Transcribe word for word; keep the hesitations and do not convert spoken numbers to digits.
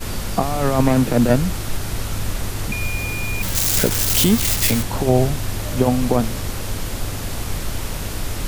R. Ramankandan, Keith and Ko Yong Guan.